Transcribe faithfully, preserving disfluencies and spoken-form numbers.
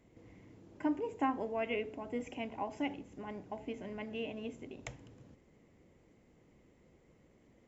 Company staff avoided reporters camped outside its office on Monday and yesterday.